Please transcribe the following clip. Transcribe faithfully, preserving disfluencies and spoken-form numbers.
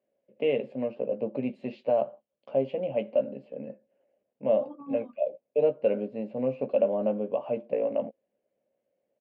で、その人が独立した会社に入ったんですよね。まあ、あなんか、あ。それだったら別にその人から学べば入ったようなも